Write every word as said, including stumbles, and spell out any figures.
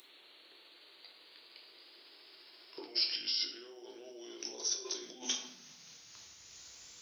русские сериалы новые двадцатый год.